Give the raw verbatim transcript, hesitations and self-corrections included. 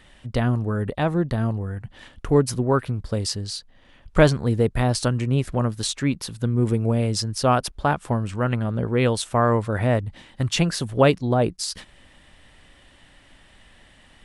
downward, ever downward, towards the working places. Presently they passed underneath one of the streets of the moving ways and saw its platforms running on their rails far overhead, and chinks of white lights